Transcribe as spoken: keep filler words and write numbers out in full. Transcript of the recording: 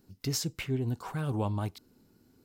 He disappeared in the crowd while Mike